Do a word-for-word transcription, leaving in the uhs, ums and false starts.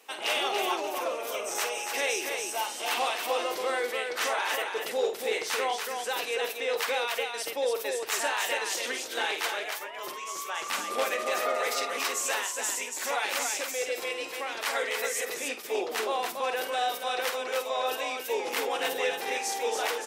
Hey, heart full of burden, cried at the pulpit. Strong desire to feel God in His fullness. Side of the street light. Point of desperation, he decides to seek Christ. Committed many crimes, hurting innocent people. All for the love of the root of all evil. You wanna live peaceful like